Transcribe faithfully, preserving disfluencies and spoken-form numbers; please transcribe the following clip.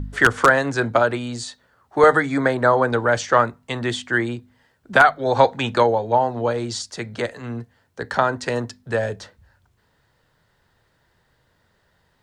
If your friends and buddies, whoever you may know in the restaurant industry, that will help me go a long ways to getting the content that